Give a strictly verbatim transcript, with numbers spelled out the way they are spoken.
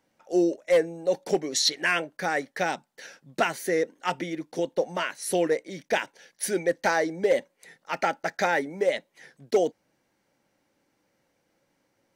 応援の拳何回か罵声浴びること、まあそれ以下。冷たい目、温かい目、どっ